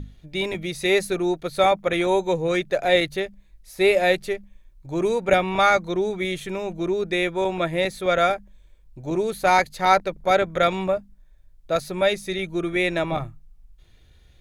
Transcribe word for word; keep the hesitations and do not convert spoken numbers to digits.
दिन विशेष रूपसँ प्रयोग होइत अछि से अछि, गुरु ब्रह्मा गुरु विष्णु गुरुदेवो महेश्वरः गुरु साक्षात् परब्रह्म तस्मै श्री गुरवे नमः।